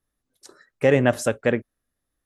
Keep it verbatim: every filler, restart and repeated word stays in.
كاره نفسك، كاره